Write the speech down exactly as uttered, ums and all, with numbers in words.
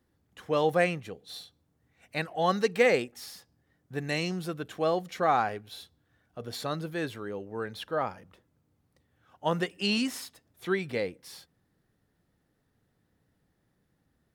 twelve angels, and on the gates the names of the twelve tribes of the sons of Israel were inscribed. On the east, three gates.